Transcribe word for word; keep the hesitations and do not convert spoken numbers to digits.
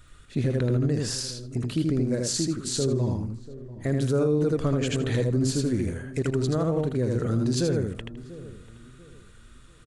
She had done amiss in keeping that secret so long, and though the punishment had been severe, it was not altogether undeserved.